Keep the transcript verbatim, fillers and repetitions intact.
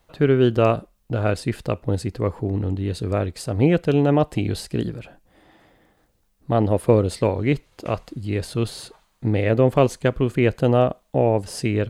huruvida det här syftar på en situation under Jesu verksamhet eller när Matteus skriver. Man har föreslagit att Jesus med de falska profeterna avser